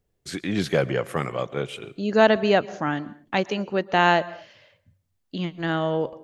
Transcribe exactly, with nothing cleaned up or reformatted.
You just gotta be upfront about that shit. You gotta be upfront. I think with that, you know,